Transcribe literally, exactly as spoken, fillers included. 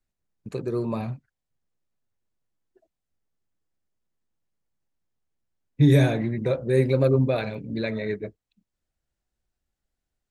untuk di rumah. Iya, gitu. Dok. Dari lumba-lumba nah, bilangnya gitu.